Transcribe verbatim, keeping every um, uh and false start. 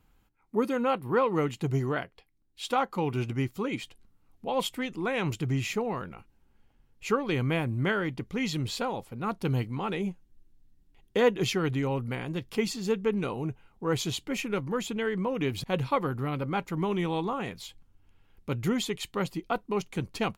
Were there not railroads to be wrecked, stockholders to be fleeced, Wall Street lambs to be shorn? Surely a man married to please himself and not to make money. Ed assured the old man that cases had been known where a suspicion of mercenary motives had hovered round a matrimonial alliance, but Druce expressed the utmost contempt